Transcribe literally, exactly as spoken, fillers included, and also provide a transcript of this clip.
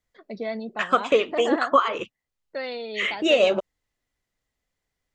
我觉得你懂了。OK， 冰块。对，答对了。Yeah,